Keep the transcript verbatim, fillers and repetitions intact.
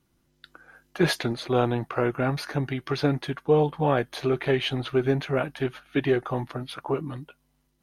Distance learning programs can be presented worldwide to locations with interactive videoconference equipment.